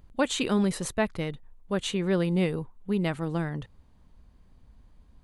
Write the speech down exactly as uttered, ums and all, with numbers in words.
What she only suspected, what she really knew, we never learned.